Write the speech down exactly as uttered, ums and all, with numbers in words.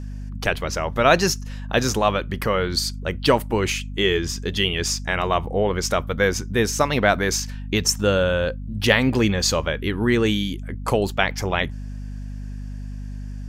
catch myself. But I just I just love it because like Geoff Bush is a genius and I love all of his stuff, but there's there's something about this, it's the jangliness of it. It really calls back to like